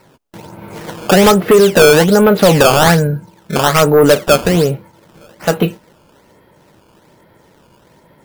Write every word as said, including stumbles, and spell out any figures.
Kung mag-filter, wag naman sobrahan. Nakakagulat kasi. Sa tik